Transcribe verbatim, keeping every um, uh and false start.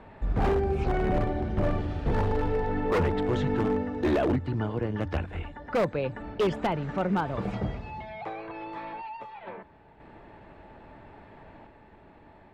Con Expósito, la última hora en la tarde. COPE, estar informado.